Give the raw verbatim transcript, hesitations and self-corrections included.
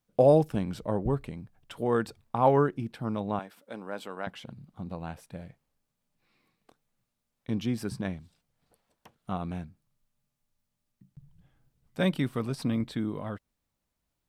all things are working towards our eternal life and resurrection on the last day. In Jesus' name, amen. Thank you for listening to our